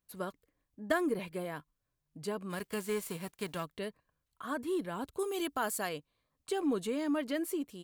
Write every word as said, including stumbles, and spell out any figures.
اس وقت دنگ رہ گیا جب مرکزِ صحت کے ڈاکٹر آدھی رات کو میرے پاس آئے جب مجھے ایمرجنسی تھی۔